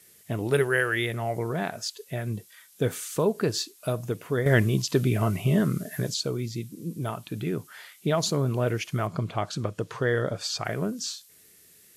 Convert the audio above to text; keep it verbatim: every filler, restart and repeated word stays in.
and literary and all the rest. And the focus of the prayer needs to be on him, and it's so easy not to do. He also, in Letters to Malcolm, talks about the prayer of silence.